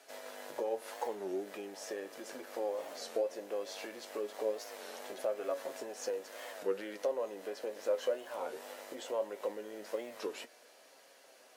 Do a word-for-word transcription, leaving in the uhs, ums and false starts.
golf cornhole game set, basically for sport industry. This product costs twenty-five dollars and fourteen cents, but the return on investment is actually high. This is why I'm recommending it for you dropship.